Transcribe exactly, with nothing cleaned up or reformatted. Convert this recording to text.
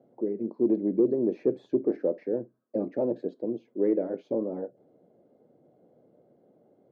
upgrade included rebuilding the ship's superstructure, electronic systems, radar, sonar,